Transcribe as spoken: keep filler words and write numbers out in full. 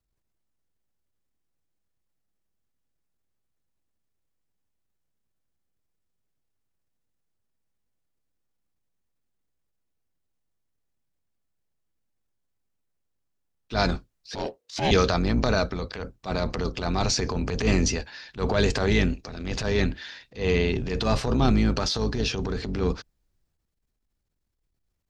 Claro, sí. Sí, o también para, procla- para proclamarse competencia, lo cual está bien, para mí está bien. Eh, de todas formas, a mí me pasó que yo, por ejemplo,